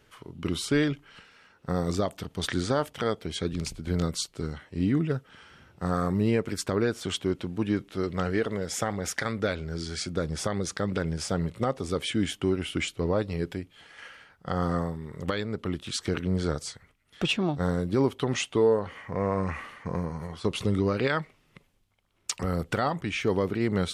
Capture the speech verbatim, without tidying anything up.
в Брюссель завтра-послезавтра, то есть одиннадцатого-двенадцатого июля. Мне представляется, что это будет, наверное, самое скандальное заседание, самый скандальный саммит НАТО за всю историю существования этой военно-политической организации. Почему? Дело в том, что, собственно говоря, Трамп еще во время